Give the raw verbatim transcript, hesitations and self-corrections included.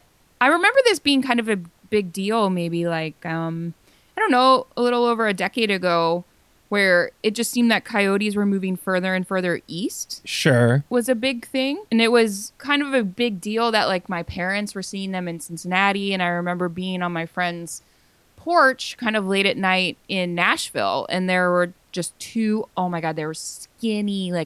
I remember this being kind of a big deal, maybe like, um, I don't know, a little over a decade ago, where it just seemed that coyotes were moving further and further east. Sure. Was a big thing. And it was kind of a big deal that like my parents were seeing them in Cincinnati. And I remember being on my friend's porch kind of late at night in Nashville. And there were just two, oh my God, they were skinny, like